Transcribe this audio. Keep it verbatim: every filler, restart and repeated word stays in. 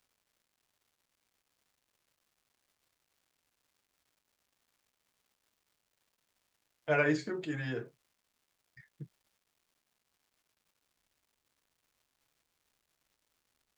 Era isso que eu queria.